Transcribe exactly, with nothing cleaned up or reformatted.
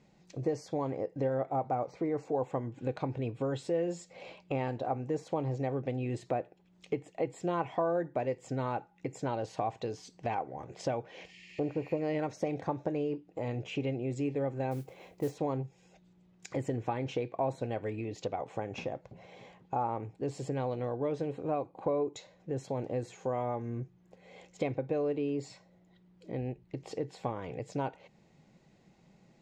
This one, there are about three or four from the company Versus, and um, this one has never been used, but it's it's not hard, but it's not it's not as soft as that one. So, interestingly enough, same company, and she didn't use either of them. This one is in Fine Shape, also never used, about friendship. Um, this is an Eleanor Roosevelt quote. This one is from Stampabilities, and it's it's fine. It's not